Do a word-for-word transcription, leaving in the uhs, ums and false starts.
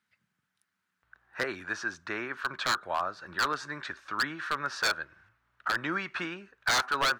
Hey, this is Dave from Turquoise, and you're listening to Three from the Seven. Our new E P, Afterlife